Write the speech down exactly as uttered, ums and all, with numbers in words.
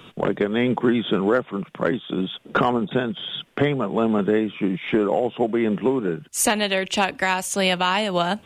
like an increase in reference prices, common sense payment limitations should also be included. Senator Chuck Grassley of Iowa